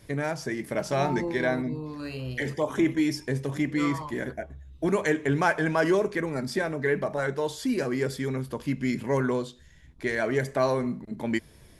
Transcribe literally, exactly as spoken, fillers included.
se disfrazaban de que eran Uy. estos hippies, estos hippies que... No. Uno, el, el, ma- el mayor, que era un anciano, que era el papá de todos, sí había sido uno de estos hippies rolos que había estado en, conviviendo